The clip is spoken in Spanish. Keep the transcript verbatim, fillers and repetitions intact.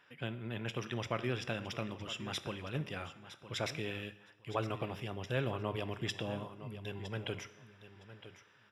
En, en estos últimos partidos está demostrando pues más polivalencia, cosas que igual no conocíamos de él o no habíamos visto de momento en su,